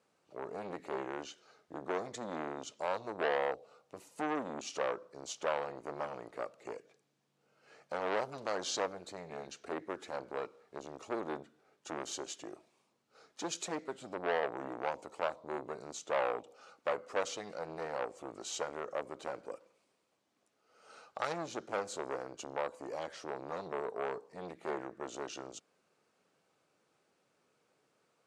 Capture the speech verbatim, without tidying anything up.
or indicators you're going to use on the wall before you start installing the mounting cup kit. An eleven by seventeen inch paper template is included to assist you. Just tape it to the wall where you want the clock movement installed by pressing a nail through the center of the template. I use a pencil then to mark the actual number or indicator positions